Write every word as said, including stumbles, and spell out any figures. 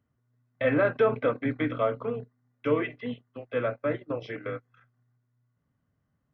Elle adopte un bébé dragon, Doidy, dont elle a failli manger l'œuf.